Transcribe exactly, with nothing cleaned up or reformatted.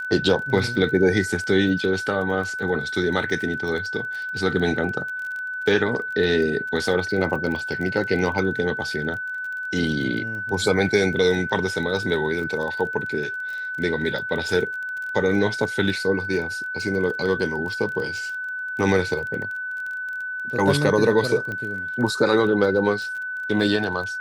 Eh, yo, pues Ujú. lo que te dijiste, estoy, yo estaba más, eh, bueno, estudié marketing y todo esto, es lo que me encanta, pero eh, pues ahora estoy en la parte más técnica, que no es algo que me apasiona. Y Ujú. justamente dentro de un par de semanas me voy del trabajo porque digo, mira, para hacer, para no estar feliz todos los días haciendo lo- algo que me gusta, pues no merece la pena. A buscar Totalmente de otra cosa, acuerdo contigo, amigo. buscar algo que me haga más, que me llene más.